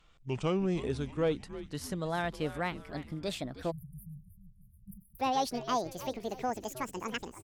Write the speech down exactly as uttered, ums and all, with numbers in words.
Not only is a great dissimilarity of rank and condition a cause. Variation in age is frequently the cause of distrust and unhappiness.